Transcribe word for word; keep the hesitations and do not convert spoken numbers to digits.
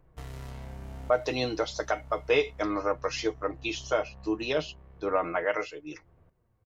Va tenir un destacat paper en la repressió franquista a Astúries durant la Guerra Civil.